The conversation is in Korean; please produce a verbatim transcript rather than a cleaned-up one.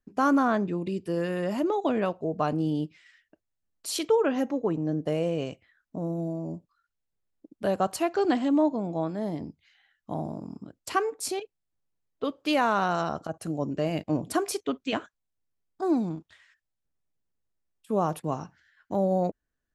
간단한 요리들 해 먹으려고 많이 시도를 해보고 있는데, 어, 내가 최근에 해 먹은 거는, 어, 참치 또띠아 같은 건데, 어, 참치 또띠아? 응, 좋아, 좋아. 어,